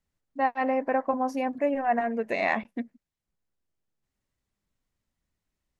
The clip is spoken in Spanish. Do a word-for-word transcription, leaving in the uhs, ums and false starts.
Dale, pero como siempre yo ganándote. Ay.